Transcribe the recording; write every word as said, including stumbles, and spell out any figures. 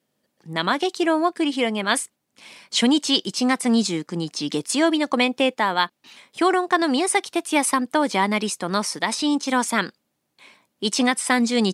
生激論を繰り広げます。初日いちがつにじゅうくにち月曜日のコメンテーターは、評論家の宮崎哲也さんとジャーナリストの須田慎一郎さん。いちがつさんじゅうに